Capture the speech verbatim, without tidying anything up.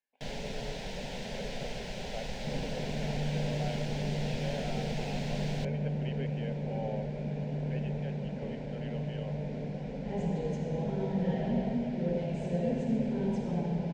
Celý ten príbeh je o päťdesiatníkovi, ktorý robil